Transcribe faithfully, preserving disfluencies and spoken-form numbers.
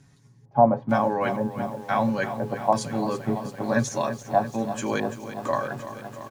Thomas Malory mentioned Alnwick as a possible location for Lancelot, Castle Joyous Gard.